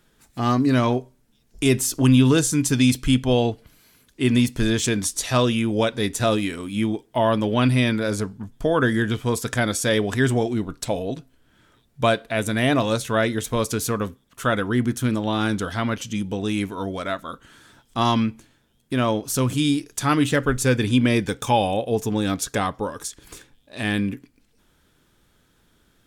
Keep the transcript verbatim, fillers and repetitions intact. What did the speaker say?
Um, you know, it's when you listen to these people in these positions tell you what they tell you, you are on the one hand, as a reporter, you're just supposed to kind of say, well, here's what we were told. But as an analyst, right, you're supposed to sort of try to read between the lines, or how much do you believe, or whatever. Um, you know, so he, Tommy Shepard said that he made the call ultimately on Scott Brooks. And